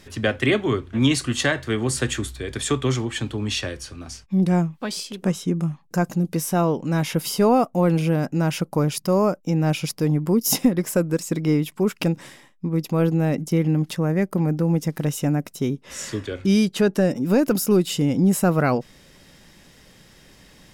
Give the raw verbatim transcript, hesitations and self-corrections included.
тебя требуют, не исключает твоего сочувствия. Это все тоже, в общем-то, умещается в нас. Да. Спасибо. Спасибо. Как написал наше все, он же наше кое-что и наше что-нибудь, Александр Сергеевич Пушкин, быть можно дельным человеком и думать о красе ногтей. Супер. И что-то в этом случае не соврал.